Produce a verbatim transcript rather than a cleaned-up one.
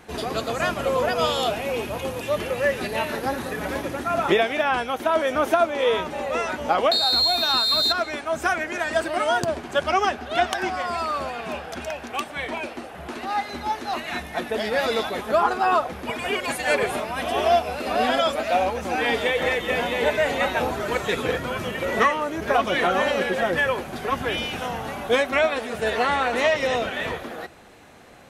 ¡Lo cobramos, lo cobramos! ¡Vamos nosotros, eh! Mira, mira, no sabe, no sabe. La abuela, la abuela, no sabe, no sabe. Mira, ya se paró mal. Se paró mal. ¿Qué te dije? Ahí está el video, loco. ¡Gordo! Uno y uno, señores. Cada uno. No, ni trapo, cada uno. Profe. Eh, profe, si se cerraban ellos.